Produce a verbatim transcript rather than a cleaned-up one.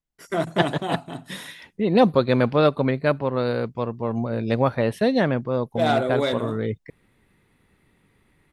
Y no, porque me puedo comunicar por, eh, por, por eh, lenguaje de señas, me puedo Claro, comunicar por bueno.